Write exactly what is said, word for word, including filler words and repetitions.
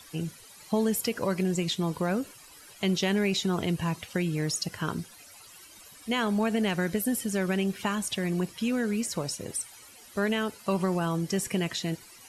holistic organizational growth, and generational impact for years to come. Now, more than ever, businesses are running faster and with fewer resources. Burnout, overwhelm, disconnection,